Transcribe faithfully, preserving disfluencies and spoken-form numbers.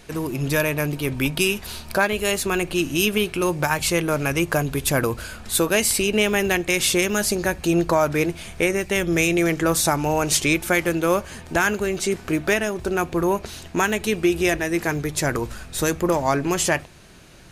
Injure అయినందుకే బిగ్గి కానీ guys మనకి ఈ వీక్లో బ్యాక్ షేర్లో ఉన్నది కనిపించాడు. సో గైస్ సీన్ ఏమైందంటే షేమస్ ఇంకా కింగ్ కార్బిన్ ఏదైతే మెయిన్ ఈవెంట్లో సమోవన్ స్ట్రీట్ ఫైట్ ఉందో దాని గురించి ప్రిపేర్ అవుతున్నప్పుడు మనకి బిగ్గి అనేది కనిపించాడు. సో ఇప్పుడు ఆల్మోస్ట్